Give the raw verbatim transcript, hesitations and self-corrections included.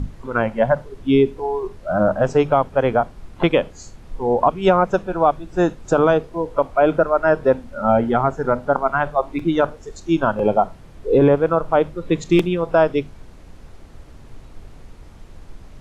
बनाया गया है, तो ये तो ऐसे ही काम करेगा, ठीक है। तो अभी यहाँ से फिर वापस से चलना है, इसको कंपाइल करवाना है, देन यहाँ से रन करवाना है। तो अब देखिए यहाँ पे सिक्सटीन आने लगा, इलेवन और फाइव तो सिक्सटीन ही होता है, देख